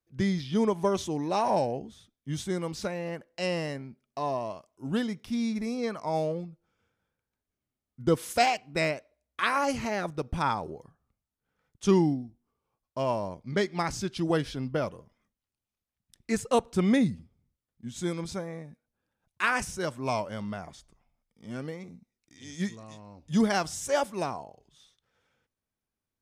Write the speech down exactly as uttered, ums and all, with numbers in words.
these universal laws, you see what I'm saying, and uh, really keyed in on the fact that I have the power to uh, make my situation better. It's up to me. You see what I'm saying? I self-law am master. You know what I mean? You, you have self-laws.